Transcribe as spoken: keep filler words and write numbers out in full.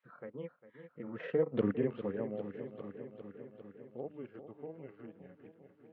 и в ущерб другим в своем области духовной жизни.